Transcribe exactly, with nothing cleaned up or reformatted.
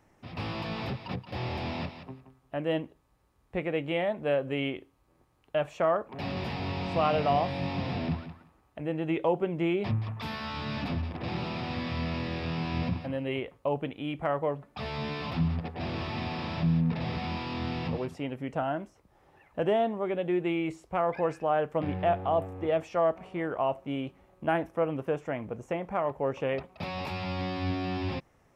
And then pick it again, the, the F sharp, slide it off, and then do the open D, and then the open E power chord, what we've seen a few times. And then we're going to do the power chord slide from the F, off the F sharp here off the ninth fret on the fifth string, but the same power chord shape.